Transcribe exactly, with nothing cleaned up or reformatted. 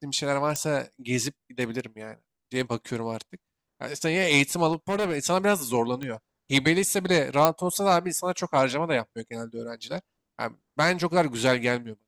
gittiğim şeyler varsa gezip gidebilirim yani diye bakıyorum artık. Yani insan ya eğitim alıp bu arada insanlar biraz da zorlanıyor. Hibeliyse bile rahat olsa da abi insana çok harcama da yapmıyor genelde öğrenciler. Yani bence o kadar güzel gelmiyor.